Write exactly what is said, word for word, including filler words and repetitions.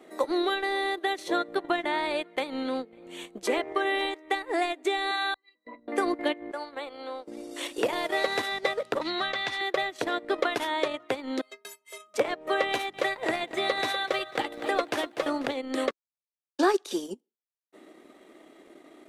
घूमण दा शौक बड़ा है तैनू, जयपुर दा ले जा तू कट्टू मैनू। यारा नाल घूमण दा शौक बड़ा है तैनू, जयपुर दा ले जा वे कट्टू कट्टू मैनू। Likey